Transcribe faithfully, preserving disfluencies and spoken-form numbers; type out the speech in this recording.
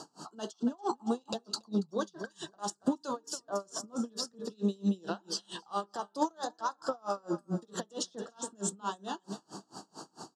начнем мы этот клубочек распутывать с Нобелевской премией мира, которая, как переходящее красное знамя,